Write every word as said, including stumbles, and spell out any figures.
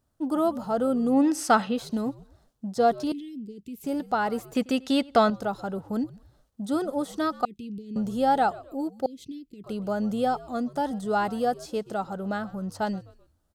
म्यान्ग्रोभहरू नुन सहिष्णु, जटिल र गतिशील पारिस्थितिकी तन्त्रहरू हुन् जुन उष्णकटिबन्धीय र उपोष्णकटिबन्धीय अन्तर ज्वारीय क्षेत्रहरूमा हुन्छन्।